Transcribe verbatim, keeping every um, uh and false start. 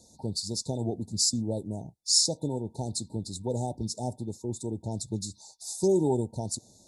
consequences. That's kind of what we can see right now. Second order consequences. What happens after the first order consequences? Third order consequences.